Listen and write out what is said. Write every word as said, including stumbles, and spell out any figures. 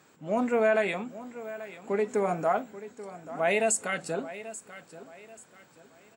மூன்று வேளையும் மூன்று வேளையும் குடித்து வந்தால் குடித்து வந்தால் வைரஸ் காய்ச்சல் வைரஸ் காய்ச்சல் வைரஸ் காய்ச்சல்